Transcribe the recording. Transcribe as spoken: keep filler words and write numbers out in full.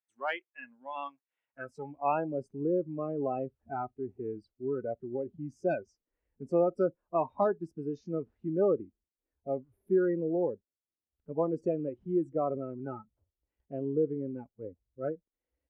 right and wrong, and so I must live my life after his word, after what he says. And so that's a, a heart disposition of humility, of fearing the Lord, of understanding that he is God and I'm not, and living in that way, right?